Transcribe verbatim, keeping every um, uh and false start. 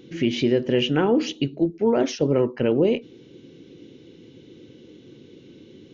Edifici de tres naus i cúpula sobre el creuer.